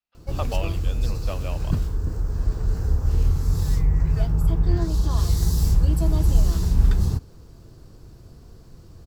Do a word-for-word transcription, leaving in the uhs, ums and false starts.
汉堡里面那种酱料吧。